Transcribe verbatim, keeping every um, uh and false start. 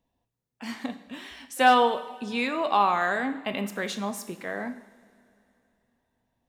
So, you are an inspirational speaker.